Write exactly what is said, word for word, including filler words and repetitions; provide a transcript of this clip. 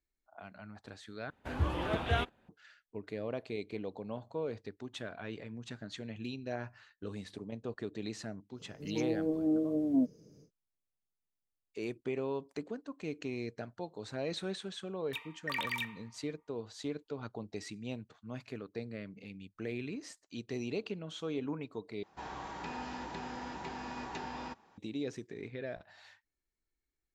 a, a nuestra ciudad. Porque ahora que, que lo conozco, este, pucha, hay, hay muchas canciones lindas, los instrumentos que utilizan, pucha, llegan, pues, ¿no? Eh, pero te cuento que, que tampoco, o sea, eso, eso es solo escucho en, en- en ciertos, ciertos acontecimientos, no es que lo tenga en, en mi playlist, y te diré que no soy el único que diría si te dijera